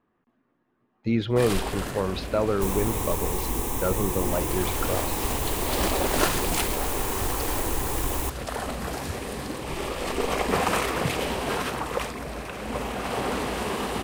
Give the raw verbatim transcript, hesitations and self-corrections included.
These winds can form stellar wind bubbles dozens of light years across.